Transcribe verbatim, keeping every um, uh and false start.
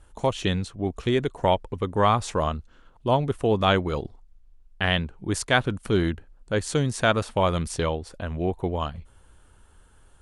Cochins will clear the crop of a grass run long before they will, and with scattered food they soon satisfy themselves and walk away.